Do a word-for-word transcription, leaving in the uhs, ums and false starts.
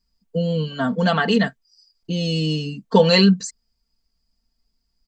una, una marina. Y con él